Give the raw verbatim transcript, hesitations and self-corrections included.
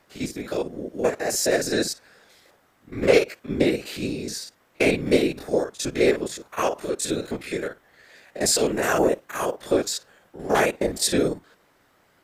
keys, because what that says is make MIDI keys a MIDI port to be able to output to the computer. And so now it outputs right into